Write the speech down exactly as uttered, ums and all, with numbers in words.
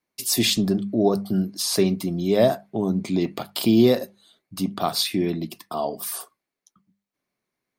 Zwischen den Orten Saint-Imier und Le Pâquier-du-Passieux liegt auf.